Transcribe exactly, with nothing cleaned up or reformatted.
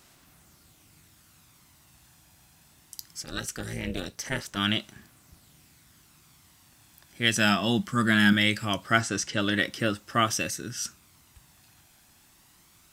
So let's go ahead and do a test on it. Here's an old program I made called Process Killer that kills processes.